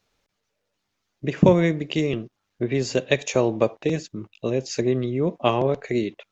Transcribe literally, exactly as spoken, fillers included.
Before we begin with the actual baptism, let's renew our creed.